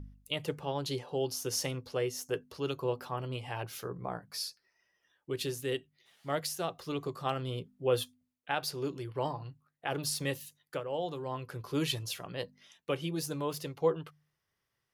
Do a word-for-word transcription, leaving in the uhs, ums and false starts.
anthropology holds the same place that political economy had for Marx, which is that Marx thought political economy was absolutely wrong. Adam Smith got all the wrong conclusions from it, but he was the most important